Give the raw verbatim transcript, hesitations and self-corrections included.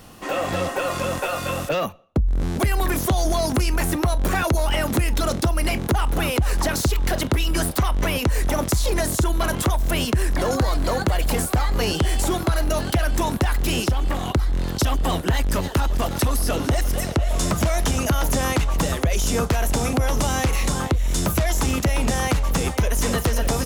uh. We're moving forward, we maximum power and we're gonna dominate popping. 장식하지 big news topic 경험치는 수많은 trophy. No one, nobody can stop me. 수많은 어깨는 돈 닦기. Jump up, jump up like a pop-up toaster lift. Working off time, that ratio got us going worldwide. Thursday day night, they put us in the desert.